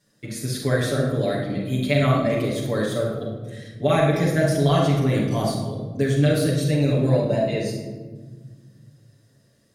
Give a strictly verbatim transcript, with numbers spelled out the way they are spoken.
It's the square circle argument. He cannot make a square circle. Why? Because that's logically impossible. There's no such thing in the world that is